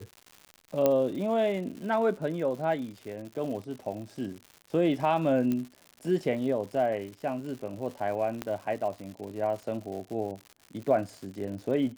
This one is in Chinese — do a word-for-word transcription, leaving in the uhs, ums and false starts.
呃，因为那位朋友他以前跟我是同事，所以他们之前也有在像日本或台湾的海岛型国家生活过一段时间，所以